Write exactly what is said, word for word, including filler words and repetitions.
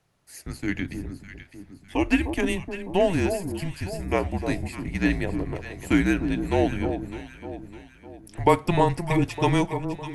İsmi söylüyor diye. Sonra dedim ki hani ne oluyor, siz kimsiniz, ben buradayım işte, gidelim yanlarına söylerim dedim, ne oluyor. Baktım mantıklı bir açıklama yok.